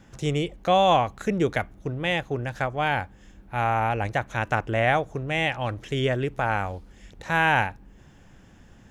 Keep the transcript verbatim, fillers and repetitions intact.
ทีนี้ก็ขึ้นอยู่กับคุณแม่คุณนะครับว่าหลังจากผ่าตัดแล้วคุณแม่อ่อนเพลียหรือเปล่าถ้า